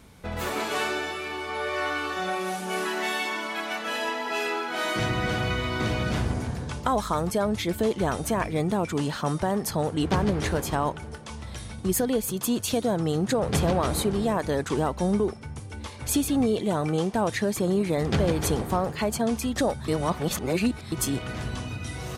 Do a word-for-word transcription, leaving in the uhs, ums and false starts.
澳航将直飞两架人道主义航班从黎巴嫩撤侨。以色列袭击切断民众前往叙利亚的主要公路。西西尼两名盗车嫌疑人被警方开枪击中，流亡横行的日以及。